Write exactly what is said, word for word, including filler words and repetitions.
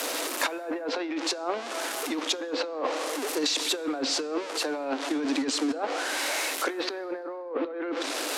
갈라디아서 일 장 육 절에서 십 절 말씀 제가 읽어드리겠습니다. 그리스도의 은혜로 너희를